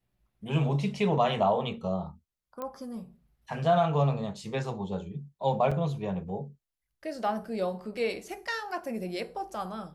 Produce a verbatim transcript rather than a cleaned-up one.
요즘 오티티로 많이 나오니까 그렇긴 해. 잔잔한 거는 그냥 집에서 보자주의. 어, 말 끊어서 미안해. 뭐? 그래서 나는 그 영, 그게 색감 같은 게 되게 예뻤잖아.